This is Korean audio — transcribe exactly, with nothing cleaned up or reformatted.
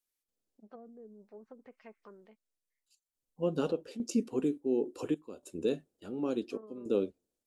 너는 뭐 선택할 건데? 어, 나도 팬티 버리고, 버릴 것 같은데? 양말이 조금 어, 더